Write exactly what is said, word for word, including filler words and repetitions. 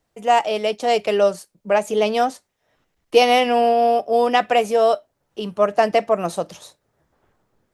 es la, el hecho de que los brasileños tienen un, un aprecio importante por nosotros.